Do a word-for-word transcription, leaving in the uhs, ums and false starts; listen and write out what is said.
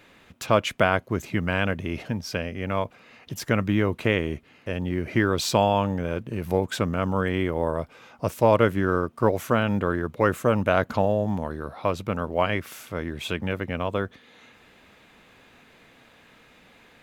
touch back with humanity and say, you know, it's going to be okay. And you hear a song that evokes a memory or a, a thought of your girlfriend or your boyfriend back home or your husband or wife or your significant other.